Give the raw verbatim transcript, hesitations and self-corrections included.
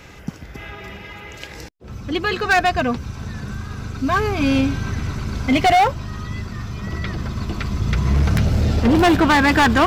अली बोल को bye bye करो, बाय। अली करो, अली बोल को बाय बाय कर दो।